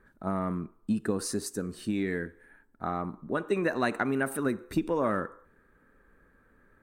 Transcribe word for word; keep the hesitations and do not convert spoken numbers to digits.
um, ecosystem here. Um, one thing that like, I mean, I feel like people are